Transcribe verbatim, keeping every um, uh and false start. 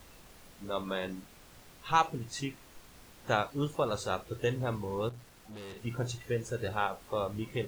når man har politik, der udfolder sig på den her måde, med de konsekvenser, det har for Michael